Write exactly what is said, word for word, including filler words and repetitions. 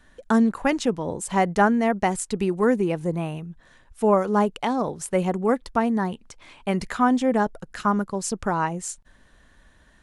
Unquenchables had done their best to be worthy of the name, for, like elves, they had worked by night and conjured up a comical surprise.